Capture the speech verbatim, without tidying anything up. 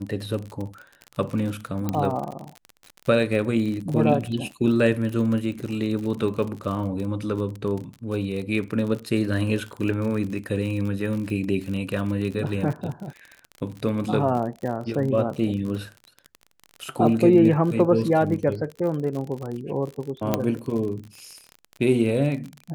थे सबको अपने उसका मतलब हाँ। फर्क है भाई। बड़ा कॉलेज अच्छा। स्कूल लाइफ में जो मजे कर लिए वो तो कब कहाँ हो गए। मतलब अब तो वही है कि अपने बच्चे ही जाएंगे स्कूल में वही दि- करेंगे मजे उनके ही देखने हैं, क्या मजे कर लिए अब तो। अब तो मतलब हाँ क्या ये सही बात बातें है। ही हैं बस। स्कूल अब तो के यही, मेरे हम कई तो बस दोस्त हैं याद ही कर मतलब। सकते हैं उन दिनों को भाई, और तो कुछ नहीं हाँ कर सकते। बिल्कुल, यही है।